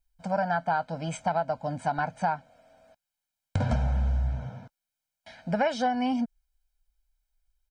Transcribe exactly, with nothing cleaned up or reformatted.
Otvorená táto výstava do konca marca. Dve ženy